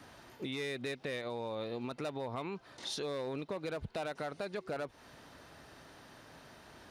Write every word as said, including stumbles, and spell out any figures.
ये देते वो, मतलब वो हम उनको गिरफ्तार करते जो करप्ट